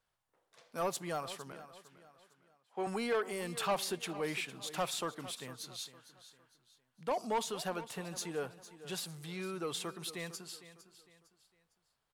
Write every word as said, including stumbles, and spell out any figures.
Now let's be honest for a minute. When we are in tough situations, tough circumstances, don't most of us have a tendency to just view those circumstances